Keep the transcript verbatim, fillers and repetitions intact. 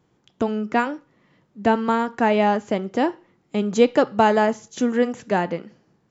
Tongkang Dhammakaya Centre and Jacob Ballas Children's Garden